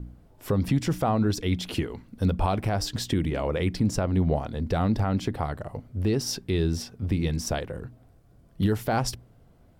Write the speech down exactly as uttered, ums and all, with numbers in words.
From Future Founders H Q in the podcasting studio at eighteen seventy-one in downtown Chicago, this is The Insider, your fast